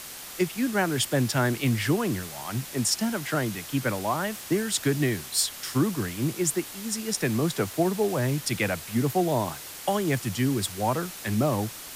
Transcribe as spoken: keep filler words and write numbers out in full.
If you'd rather spend time enjoying your lawn instead of trying to keep it alive, there's good news. TruGreen is the easiest and most affordable way to get a beautiful lawn. All you have to do is water and mow,